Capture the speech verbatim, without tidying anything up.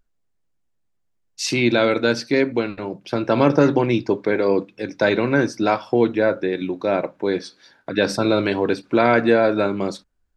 Sí, la verdad es que, bueno, Santa Marta es bonito, pero el Tayrona es la joya del lugar, pues allá están las mejores playas, las más